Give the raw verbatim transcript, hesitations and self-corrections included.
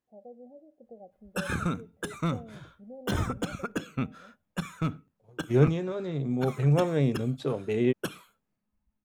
작업을 하셨을 것 같은데 연인원이 뭐 백만 명이 넘죠. 매일